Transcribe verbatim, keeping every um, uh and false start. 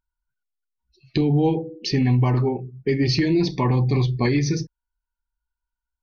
Tuvo, sin embargo, ediciones para otros países.